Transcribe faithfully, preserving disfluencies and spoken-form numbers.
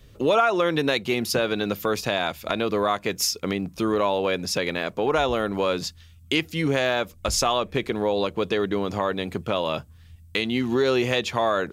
What I learned in that game seven in the first half, I know the Rockets, I mean, threw it all away in the second half, but what I learned was if you have a solid pick and roll like what they were doing with Harden and Capella, and you really hedge hard